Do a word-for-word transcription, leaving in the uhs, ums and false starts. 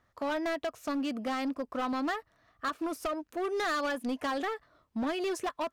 कर्नाटक सङ्गीत गायनको क्रममा आफ्नो सम्पूर्ण आवाज निकाल्दा मैले उसलाई